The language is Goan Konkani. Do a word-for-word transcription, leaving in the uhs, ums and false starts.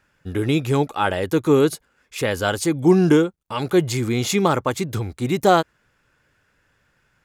येवजणी घेवंक आडायतकच शेजराचे गुंड आमकां जिवेशीं मारपाची धमकी दितात.